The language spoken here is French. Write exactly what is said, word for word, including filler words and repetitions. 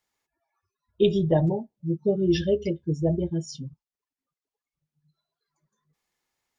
Évidemment, vous corrigerez quelques aberrations.